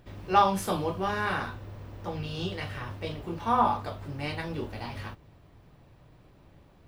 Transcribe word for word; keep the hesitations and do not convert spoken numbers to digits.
ลองสมมติว่าตรงนี้นะคะเป็นคุณพ่อกับคุณแม่นั่งอยู่ก็ได้ค่ะ